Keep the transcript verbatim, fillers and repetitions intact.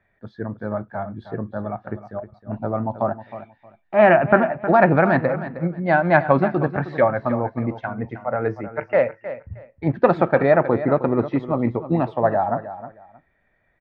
si rompeva il cambio, si rompeva la frizione, si rompeva il motore. Era, per me, guarda che veramente mi ha, mi ha causato depressione quando avevo quindici anni di fare all'E S I, perché in tutta la sua carriera poi pilota velocissimo ha vinto una sola gara,